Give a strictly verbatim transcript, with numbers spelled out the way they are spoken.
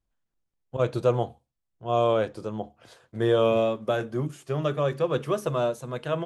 Ouais, totalement. Ouais, ouais, ouais, totalement. Mais euh, bah de ouf, je suis tellement d'accord avec toi. Bah tu vois, ça m'a ça m'a carrément